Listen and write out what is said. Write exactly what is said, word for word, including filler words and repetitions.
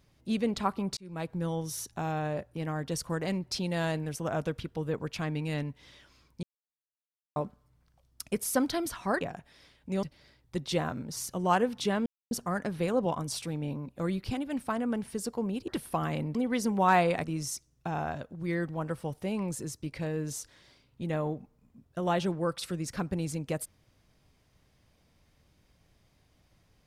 even talking to Mike Mills uh, in our Discord and Tina, and there's other people that were chiming in, you know, it's sometimes hard. Yeah. The, the gems, a lot of gems aren't available on streaming, or you can't even find them in physical media to find. The only reason why I, these uh, weird, wonderful things is because, you know, Elijah works for these companies and gets